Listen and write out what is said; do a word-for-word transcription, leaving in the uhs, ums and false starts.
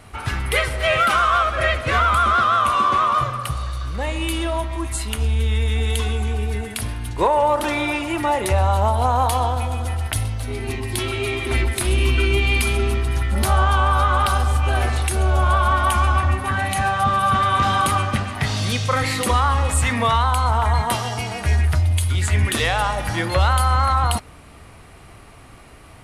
На ее пути горы и моря. Лети, лети, ласточка моя. Не прошла зима, и земля пила.